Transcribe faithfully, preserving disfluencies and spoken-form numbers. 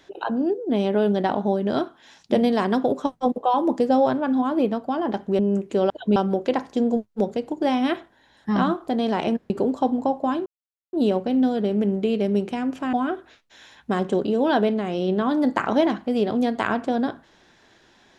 Ấn này rồi người đạo Hồi nữa, cho Ừ. nên là nó cũng không có một cái dấu ấn văn hóa gì nó quá là đặc biệt, kiểu là mình là một cái đặc trưng của một cái quốc gia á. À, Đó cho nên là em thì cũng không có quá nhiều cái nơi để mình đi để mình khám phá quá, mà chủ yếu là bên này nó nhân tạo hết, à cái gì nó cũng nhân tạo hết trơn á.